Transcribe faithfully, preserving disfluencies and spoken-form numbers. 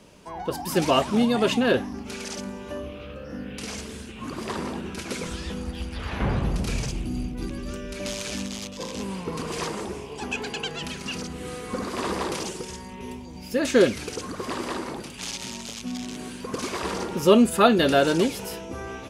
Das bisschen warten ging aber schnell. Sehr schön. Sonnen fallen ja leider nicht.